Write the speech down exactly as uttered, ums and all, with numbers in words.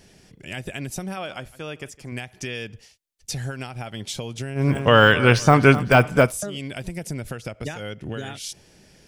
I th- and somehow I feel like it's connected to her not having children, or there's something that that's scene. I think that's in the first episode yeah, where yeah. She,